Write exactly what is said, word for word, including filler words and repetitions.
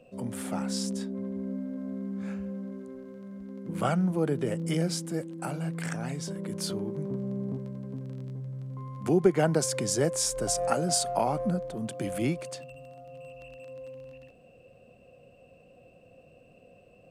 umfasst. Wann wurde der erste aller Kreise gezogen? Wo begann das Gesetz, das alles ordnet und bewegt?